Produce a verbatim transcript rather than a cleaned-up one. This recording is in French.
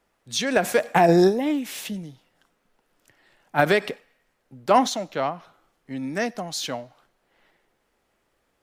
Dieu l'a fait à l'infini, avec, dans son cœur, une intention